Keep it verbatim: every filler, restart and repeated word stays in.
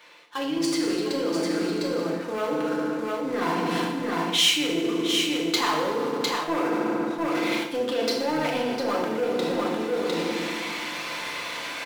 I used to read door to read door, rope, rope, knife, knife, shoe, shoe, towel, towel, horn, and get more and more bewildered, more bewildered.